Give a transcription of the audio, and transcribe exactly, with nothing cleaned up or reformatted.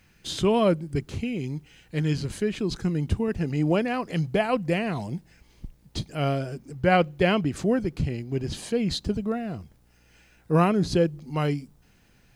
saw the king and his officials coming toward him, he went out and bowed down, t- uh, bowed down before the king with his face to the ground. Araunah said, my